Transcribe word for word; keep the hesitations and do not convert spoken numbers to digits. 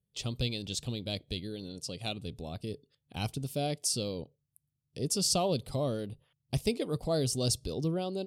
chumping and just coming back bigger, and then it's like, how do they block it after the fact? So it's a solid card. I think it requires less build around than